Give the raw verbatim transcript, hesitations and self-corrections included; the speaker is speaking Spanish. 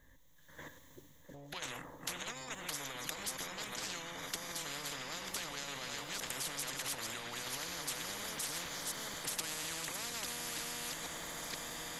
Bueno, primero pues nos levantamos claramente, yo todos los mañanas me levanto y voy al baño. Eso es mi caso, yo voy al baño, estoy ahí un rato,